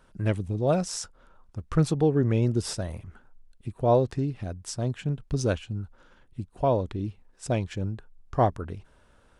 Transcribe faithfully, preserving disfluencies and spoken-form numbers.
Nevertheless, the principle remained the same. Equality had sanctioned possession. Equality sanctioned property.